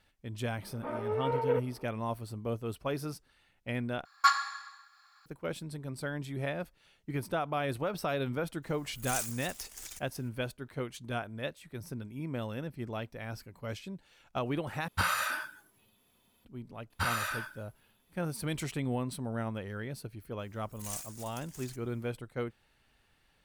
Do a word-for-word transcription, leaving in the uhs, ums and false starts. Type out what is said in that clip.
in Jackson and Huntington. He's got an office in both those places. And uh, the questions and concerns you have, you can stop by his website, investor coach dot net. That's investor coach dot net. You can send an email in if you'd like to ask a question. Uh, we don't have to. We'd like to kind of take the kind of some interesting ones from around the area. So if you feel like dropping them a line, please go to investor coach.